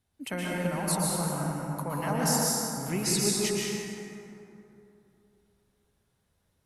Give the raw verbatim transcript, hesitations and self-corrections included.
Or you can also put on Cornelis, V-switch,